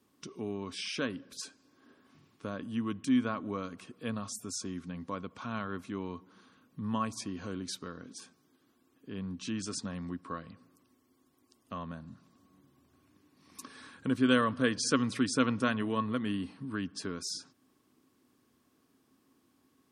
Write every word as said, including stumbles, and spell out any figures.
or shaped, that you would do that work in us this evening by the power of your mighty Holy Spirit. In Jesus' name we pray. Amen. And if you're there on page seven thirty-seven, Daniel one, let me read to us.